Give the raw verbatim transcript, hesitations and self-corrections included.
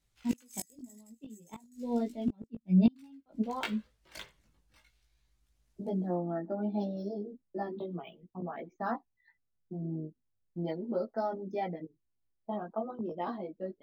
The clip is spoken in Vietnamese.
Mà chị chả biết nấu món gì để ăn luôn, đây món gì phải nhanh nhanh gọn gọn. Bình thường là tôi hay lên trên mạng xong rồi search ừm, những bữa cơm gia đình, sau rồi có món gì đó thì tôi